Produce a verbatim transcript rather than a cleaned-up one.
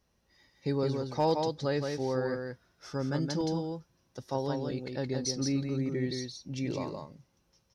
He was recalled to play for Fremantle the following week against league leaders Geelong.